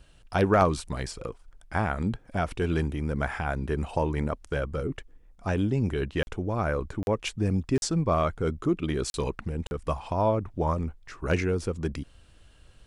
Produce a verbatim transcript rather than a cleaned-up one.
I roused myself, and, after lending them a hand in hauling up their boat, I lingered yet a while to watch them disembark a goodly assortment of the hard-won treasures of the deep.